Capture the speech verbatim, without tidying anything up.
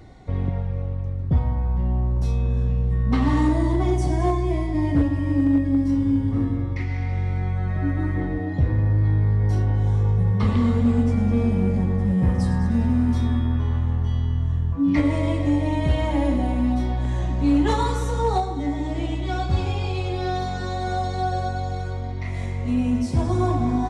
이전에